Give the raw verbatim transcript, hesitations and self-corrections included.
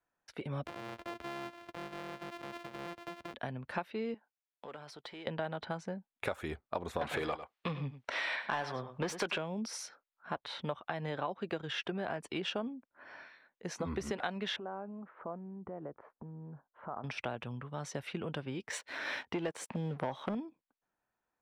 Wie immer mit einem Kaffee oder hast du Tee in deiner Tasse? Kaffee, aber das war ein Kaffee. Fehler. Mhm. Also, Mister Jones hat noch eine rauchigere Stimme als eh schon, ist noch ein mhm. bisschen angeschlagen von der letzten Veranstaltung. Du warst ja viel unterwegs die letzten Wochen.